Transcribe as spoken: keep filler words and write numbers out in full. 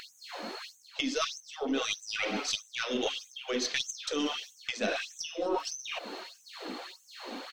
He's up four million. So got a little voice to him. He's at four.